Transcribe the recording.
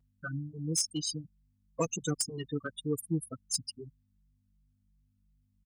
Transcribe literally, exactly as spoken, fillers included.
dann musste ich orthodoxe Literatur vielfach zitieren.